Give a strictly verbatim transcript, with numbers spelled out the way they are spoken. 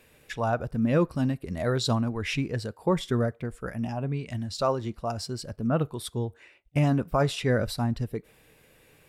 lab at the Mayo Clinic in Arizona, where she is a course director for anatomy and histology classes at the medical school and vice chair of scientific